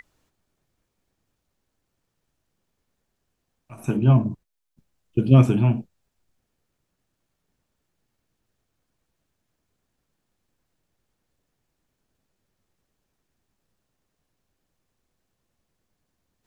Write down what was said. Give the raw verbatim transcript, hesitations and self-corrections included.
Ah, c'est bien, c'est bien, c'est bien.